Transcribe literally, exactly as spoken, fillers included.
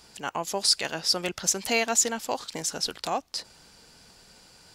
av forskare som vill presentera sina forskningsresultat.